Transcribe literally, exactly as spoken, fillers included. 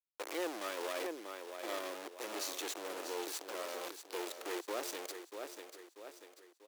in my life, in my life, um, and this is just one of those uh, those great blessings, blessings, blessings.